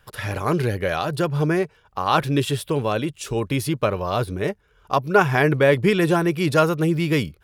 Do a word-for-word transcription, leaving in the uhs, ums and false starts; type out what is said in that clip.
حیران رہ گیا جب ہمیں آٹھ نشستوں والی چھوٹی سی پرواز میں اپنا ہینڈ بیگ بھی لے جانے کی اجازت نہیں دی گئی۔